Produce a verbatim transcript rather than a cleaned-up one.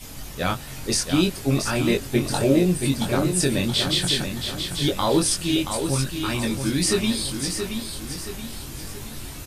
Ja, es geht um eine Bedrohung für die ganze Menschheit, die ausgeht von einem Bösewicht,